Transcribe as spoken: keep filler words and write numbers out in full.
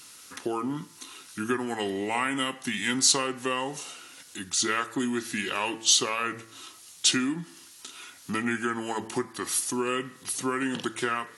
important. You're going to want to line up the inside valve exactly with the outside tube. And then you're going to want to put the thread, threading of the cap